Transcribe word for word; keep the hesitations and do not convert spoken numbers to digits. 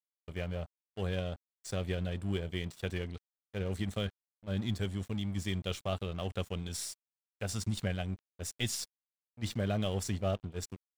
Wir haben ja vorher Xavier Naidoo erwähnt. Ich hatte ja ich hatte auf jeden Fall mal ein Interview von ihm gesehen und da sprach er dann auch davon, ist, dass es nicht mehr lang, dass es nicht mehr lange auf sich warten lässt. Und